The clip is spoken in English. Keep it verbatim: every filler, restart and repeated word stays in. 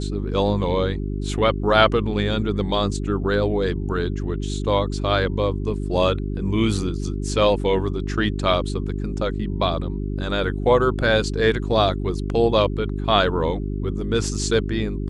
tracks of Illinois, swept rapidly under the monster railway bridge which stalks high above the flood and loses itself over the treetops of the Kentucky bottom, and at a quarter past eight o'clock was pulled up at Cairo, with the Mississippi in